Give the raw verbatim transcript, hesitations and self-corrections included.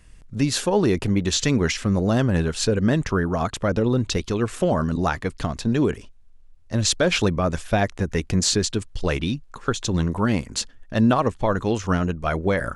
These folia can be distinguished from the laminate of sedimentary rocks by their lenticular form and lack of continuity, and especially by the fact that they consist of platy, crystalline grains, and not of particles rounded by wear.